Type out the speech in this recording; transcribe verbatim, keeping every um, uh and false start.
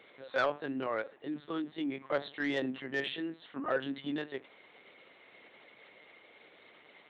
south and north, influencing equestrian traditions from Argentina to